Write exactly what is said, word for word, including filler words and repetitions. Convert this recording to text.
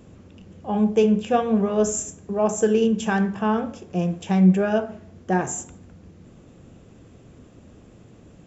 Ong Teng Cheong Rosaline Chan Pang and Chandra Das